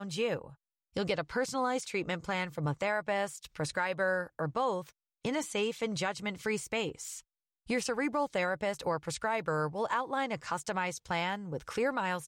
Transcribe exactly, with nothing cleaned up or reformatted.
you. You'll get a personalized treatment plan from a therapist, prescriber, or both in a safe and judgment-free space. Your Cerebral therapist or prescriber will outline a customized plan with clear milestones